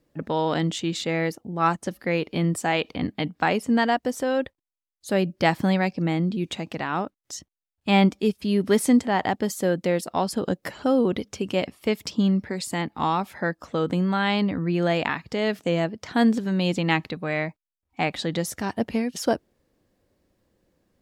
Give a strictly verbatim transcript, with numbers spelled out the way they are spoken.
and she shares lots of great insight and advice in that episode. So I definitely recommend you check it out. And if you listen to that episode, there's also a code to get fifteen percent off her clothing line, Relay Active. They have tons of amazing activewear. I actually just got a pair of sweat.